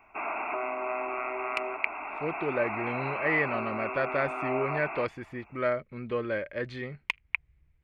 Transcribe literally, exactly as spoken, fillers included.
Foto le gli ŋu eye nɔnɔmetata siwo nye tɔsisi kple ŋdɔ le edzi.